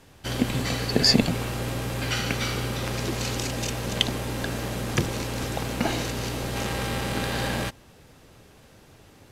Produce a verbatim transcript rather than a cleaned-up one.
Assim,